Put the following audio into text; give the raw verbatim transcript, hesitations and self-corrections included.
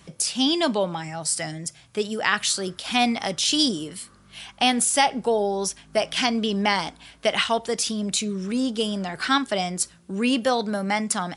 attainable milestones that you actually can achieve, and set goals that can be met that help the team to regain their confidence, rebuild momentum,